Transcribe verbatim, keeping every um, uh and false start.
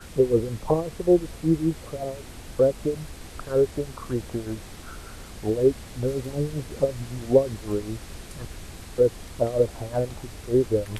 It was impossible to see these crowds, wretched, perishing creatures, lake nurslings of luxury, stretched out a hand to save them.